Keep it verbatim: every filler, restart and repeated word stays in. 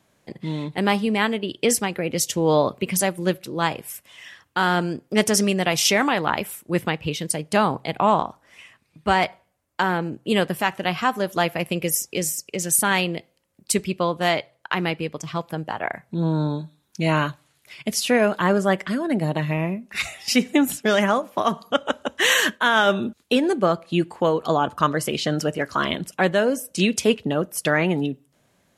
Mm. And my humanity is my greatest tool because I've lived life. Um, that doesn't mean that I share my life with my patients. I don't at all. But, um, you know, the fact that I have lived life, I think is, is, is a sign to people that I might be able to help them better. Mm. Yeah, it's true. I was like, I want to go to her. She seems really helpful. um, in the book, you quote a lot of conversations with your clients. Are those, do you take notes during and you